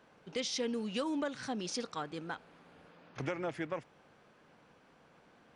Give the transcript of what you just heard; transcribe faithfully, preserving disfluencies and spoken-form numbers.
تدشن يوم الخميس القادم. قدرنا في ظرف